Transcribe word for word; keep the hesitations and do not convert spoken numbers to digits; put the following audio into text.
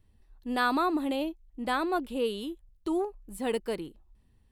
नामा म्हणे नाम घेई तू झडकरी।